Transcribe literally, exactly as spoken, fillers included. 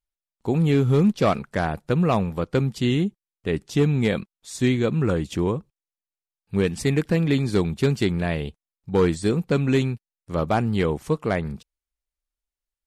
cũng như hướng chọn cả tấm lòng và tâm trí để chiêm nghiệm, suy gẫm lời Chúa. Nguyện xin Đức Thánh Linh dùng chương trình này bồi dưỡng tâm linh và ban nhiều phước lành